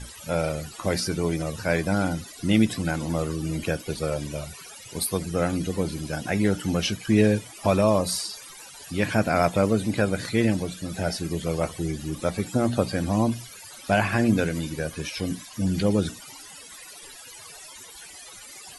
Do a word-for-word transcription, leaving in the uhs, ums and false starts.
کایسدو و اینا رو خریدن نمیتونن اونا رو روی نیمکت بذارن و استاد دارن اونجا بازی میدن. اگه یادتون باشه توی پالاس یه خط عقب‌تر بازی میکرد و خیلی هم بازیکن تاثیرگذار و خوبی بود و فکر کنم تاتنهام برای همین داره میگیرتش، چون اونجا بازی